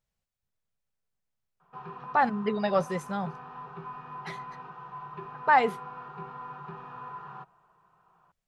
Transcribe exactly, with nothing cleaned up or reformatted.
Rapaz, não diga um negócio desse, não. Rapaz,